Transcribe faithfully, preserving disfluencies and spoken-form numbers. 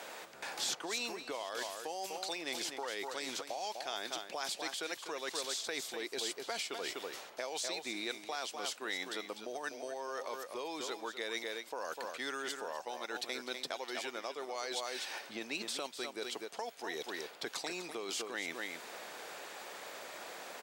Screen Guard Foam Cleaning Spray cleans all kinds of plastics and acrylics safely, especially L C D and plasma screens, and the more and more of those that we're getting for our computers, for our home entertainment, television, and otherwise, you need something that's appropriate to clean those screens.